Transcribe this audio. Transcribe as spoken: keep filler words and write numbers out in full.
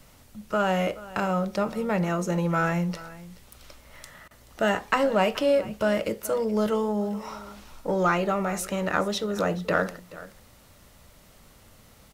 but oh, don't pay my nails any mind. But I like it, but it's a little light on my skin. I wish it was like dark